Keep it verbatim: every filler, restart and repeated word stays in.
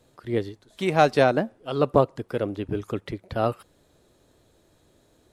शुक्रिया जी। की हाल चाल है? अल्लाह पाक दा करम जी, बिल्कुल ठीक ठाक।